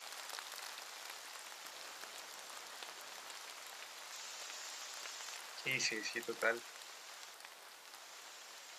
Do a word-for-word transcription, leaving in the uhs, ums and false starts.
Sí, sí, sí, total.